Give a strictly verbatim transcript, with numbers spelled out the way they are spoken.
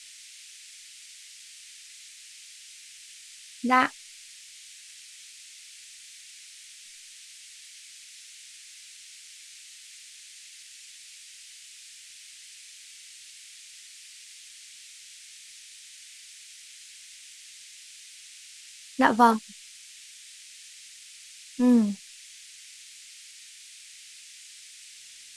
Dạ. Dạ vâng. Ừ.